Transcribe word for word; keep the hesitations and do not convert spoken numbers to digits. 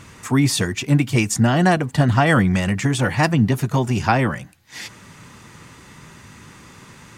Research indicates nine out of ten hiring managers are having difficulty hiring.